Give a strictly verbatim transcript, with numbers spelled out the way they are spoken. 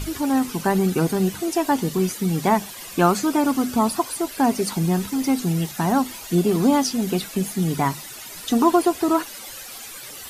터널 구간은 여전히 통제가 되고 있습니다. 여수대로부터 석수까지 전면 통제 중이니까요. 미리 우회하시는 게 좋겠습니다. 중부고속도로